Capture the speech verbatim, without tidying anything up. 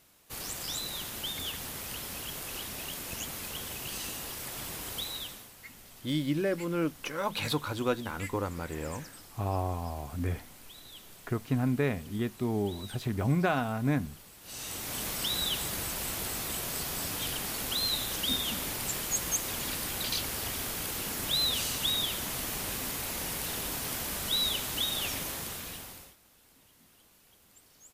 이 십일을 쭉 계속 가져가진 않을 거란 말이에요. 아, 네. 그렇긴 한데 이게 또 사실 명단은